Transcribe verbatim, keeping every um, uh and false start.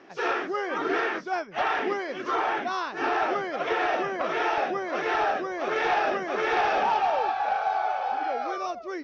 win, seven, win, nine, win, win, win, win, win. Here we go, win on three.